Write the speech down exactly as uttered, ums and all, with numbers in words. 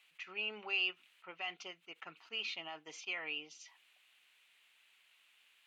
Dreamwave prevented the completion of the series.